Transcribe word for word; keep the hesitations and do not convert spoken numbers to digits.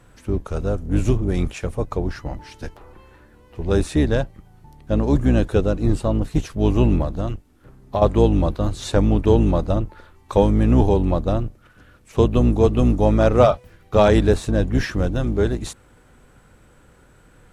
kadar vüzuh ve inkişafa kavuşmamıştı. Dolayısıyla yani o güne kadar insanlık hiç bozulmadan, Ad olmadan, Semud olmadan, kavmi Nuh olmadan, Sodom, Godum, Gomerra gailesine düşmeden böyle